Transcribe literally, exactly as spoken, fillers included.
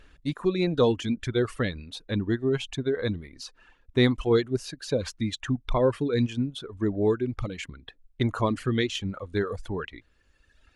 Equally indulgent to their friends and rigorous to their enemies, they employed with success these two powerful engines of reward and punishment in confirmation of their authority.